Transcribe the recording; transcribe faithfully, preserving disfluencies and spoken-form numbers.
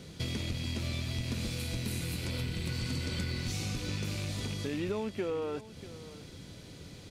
C'est évident que